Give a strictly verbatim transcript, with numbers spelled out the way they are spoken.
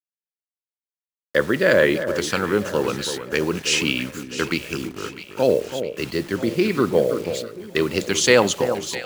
Every day, with the center of influence, they would achieve their behavior goals. They did their behavior goals. They would hit their sales goals.